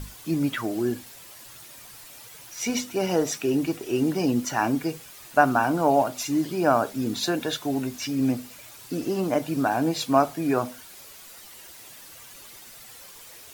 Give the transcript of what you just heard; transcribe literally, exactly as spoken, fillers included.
i mit hoved. Sidst jeg havde skænket engle en tanke, var mange år tidligere i en søndagsskoletime i en af de mange småbyer